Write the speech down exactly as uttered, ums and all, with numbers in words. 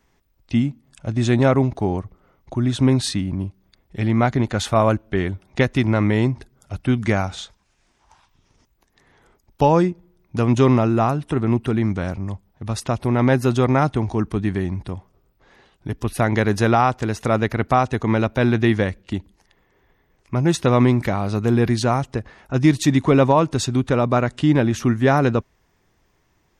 Ti a disegnare un cor, con gli smensini, e le macchine che sfava il pel, get in ment a tut gas. Poi, da un giorno all'altro, è venuto l'inverno. È bastata una mezza giornata e un colpo di vento. Le pozzanghere gelate, le strade crepate come la pelle dei vecchi. Ma noi stavamo in casa, delle risate, a dirci di quella volta seduti alla baracchina lì sul viale, dopo